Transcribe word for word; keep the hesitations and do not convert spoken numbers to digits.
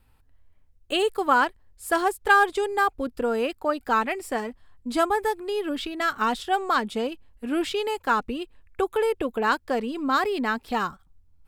એક વાર સહસ્ત્રાર્જુનના પુત્રોએ કોઈ કારણસર જમદગ્નિ ઋષિના આશ્રમમાં જઈ ઋષિને કાપી ટુકડે ટુકડા કરી મારી નાખ્યા.